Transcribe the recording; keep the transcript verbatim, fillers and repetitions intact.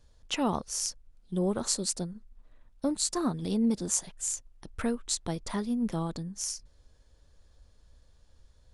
Charles, Lord Ossulston, owned Starnley in Middlesex, approached by Italian gardens.